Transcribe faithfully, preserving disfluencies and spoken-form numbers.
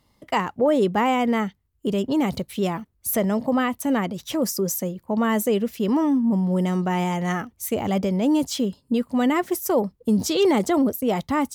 riƙa ɓoye bayana idan ina tafiya. Sannan kuma tana da kyau sosai kuma zai rufe min mummunan bayana. Sai aladen nan ya ce, ni kuma na fi so in ji ina jan wutsiyata